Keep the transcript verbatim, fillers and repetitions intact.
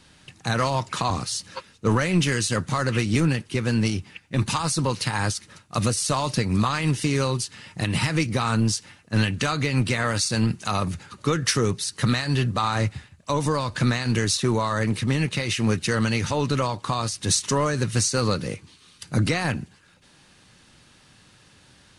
at all costs. The Rangers are part of a unit given the impossible task of assaulting minefields and heavy guns and a dug-in garrison of good troops commanded by overall commanders who are in communication with Germany, hold at all costs, destroy the facility. Again,